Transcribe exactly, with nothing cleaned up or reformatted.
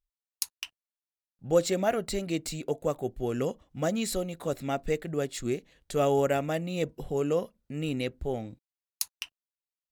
Boche marotenge ti okwako polo, manyiso ni koth mapek dwa chwe, to aora manie holo ni ne pong'.